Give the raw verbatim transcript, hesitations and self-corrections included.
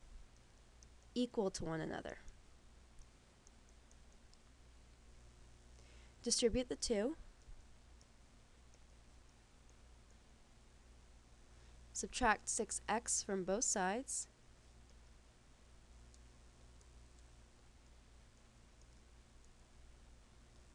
equal to one another. Distribute the two. Subtract six x from both sides.